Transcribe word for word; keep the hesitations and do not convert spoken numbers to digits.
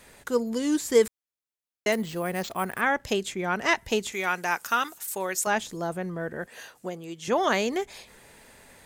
exclusive. Then join us on our Patreon at patreon.com forward slash love and murder. When you join,